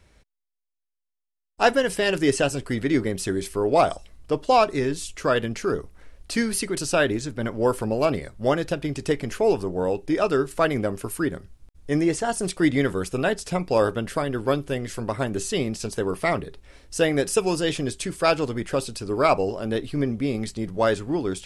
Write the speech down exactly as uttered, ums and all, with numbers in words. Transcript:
I've been a fan of the Assassin's Creed video game series for a while. The plot is tried and true. Two secret societies have been at war for millennia, one attempting to take control of the world, the other fighting them for freedom. In the Assassin's Creed universe, the Knights Templar have been trying to run things from behind the scenes since they were founded, saying that civilization is too fragile to be trusted to the rabble and that human beings need wise rulers